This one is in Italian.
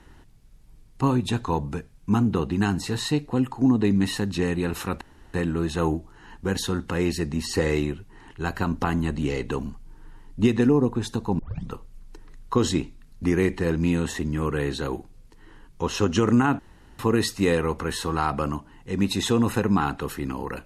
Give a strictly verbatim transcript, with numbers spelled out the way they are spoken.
Poi Giacobbe mandò dinanzi a sé qualcuno dei messaggeri al fratello Esaù verso il paese di Seir, la campagna di Edom. Diede loro questo comando: così direte al mio signore Esaù: ho soggiornato forestiero presso Labano e mi ci sono fermato finora.